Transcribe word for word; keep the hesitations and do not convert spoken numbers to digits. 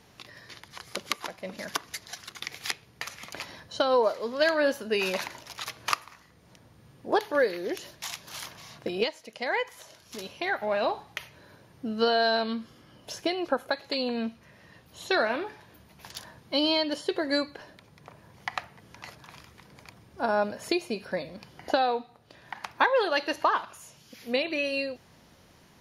Put this back in here. So there was the Lip Rouge, the Yes to Carrots, the hair oil, the skin perfecting serum, and the Supergoop um, C C cream. So I really like this box. Maybe